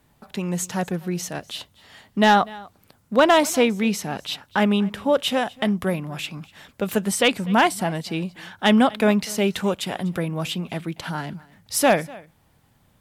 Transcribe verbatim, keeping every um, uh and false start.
conducting this type of research. Now, when I say research, I mean torture and brainwashing, but for the sake of my sanity, I'm not going to say torture and brainwashing every time. So,